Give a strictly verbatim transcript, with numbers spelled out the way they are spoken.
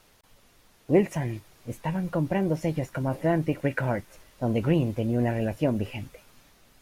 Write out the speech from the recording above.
Wilson estaban comprando sellos como Atlantic Records, donde Green tenía una relación vigente.